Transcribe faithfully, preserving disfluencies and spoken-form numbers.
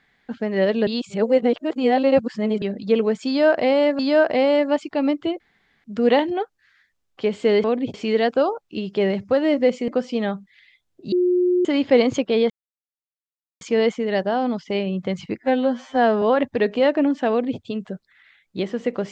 Los vendedores lo dicen, huesillo y dale le puse en ello. Y el huesillo es, huesillo es básicamente durazno que se des- deshidrató y que después de decidir cocinó. Y esa diferencia que haya sido deshidratado, no sé, intensifica los sabores, pero queda con un sabor distinto. Y eso se cocina